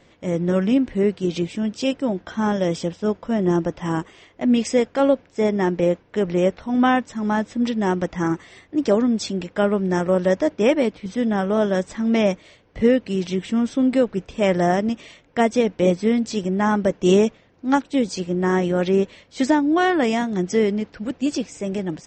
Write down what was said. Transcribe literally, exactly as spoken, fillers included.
Norlin Pö ki Rikshun Chekyung Khan le Shepso Kwen Nambata, a mixed Galup Zen Nambe, Gable, Tongmar, Changma, Tsumj Nambata, and Gaurum Ching Galum Nalola, the Debe Tuzuna Lola, Changme, Pö ki Rikshun Sungyo ki Taylor, Gaje Bezun Jig Nambade, Ngakju Jig Na Yori, Shuzang Wala Yang and Zuni to Dijik Sengenums.